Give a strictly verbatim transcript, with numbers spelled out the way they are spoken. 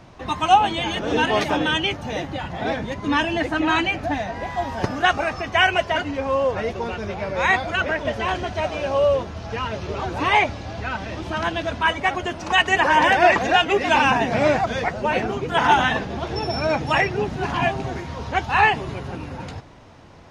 पकड़ो, ये ये तुम्हारे लिए सम्मानित है, ये तुम्हारे लिए सम्मानित है। पूरा भ्रष्टाचार मचा दिए हो, पूरा भ्रष्टाचार मचा दिए हो। सारा नगर पालिका को जो चुना दे रहा है वही चुना लूट रहा है, वही लूट रहा है, वही लूट रहा है।